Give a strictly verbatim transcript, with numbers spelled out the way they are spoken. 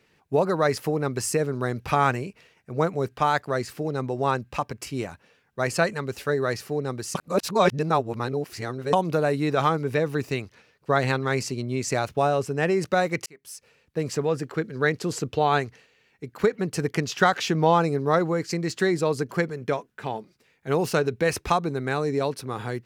Wagga race four, number seven, Rampani, and Wentworth Park race four, number one, Puppeteer. Race eight, number three, race four, number six. Tom dot A U, the home of everything greyhound racing in New South Wales, and that is Bag of Tips. Thanks to Oz Equipment Rental, supplying equipment to the construction, mining and roadworks industries, oz equipment dot com. And also the best pub in the Mallee, the Ultima Hotel.